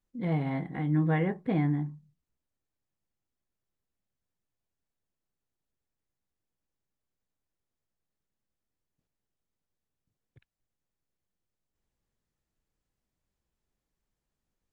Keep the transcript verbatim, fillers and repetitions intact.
É, aí não vale a pena.